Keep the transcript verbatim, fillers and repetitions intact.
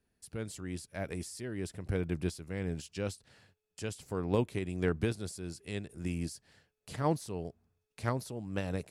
dispensaries at a serious competitive disadvantage just just for locating their businesses in these council councilmanic